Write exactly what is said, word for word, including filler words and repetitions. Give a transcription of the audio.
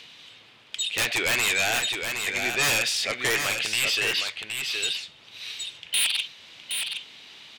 Can't do any of that. Can't do any of that. I can do this. Upgrade my kinesis. My kinesis.